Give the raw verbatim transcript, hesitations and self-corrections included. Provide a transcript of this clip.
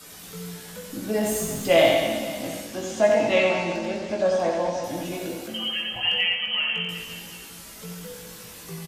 this day. It's the second day when he's with the disciples, and Jesus